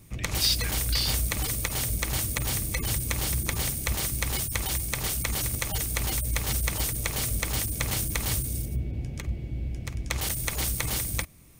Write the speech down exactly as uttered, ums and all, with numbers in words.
Need sticks.